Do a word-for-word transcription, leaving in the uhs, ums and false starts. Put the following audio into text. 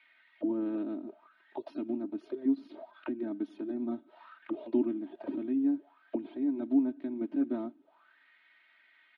وقدس أبونا باسيليوس رجع بالسلامة لحضور الاحتفالية، والحقيقة إن أبونا كان متابع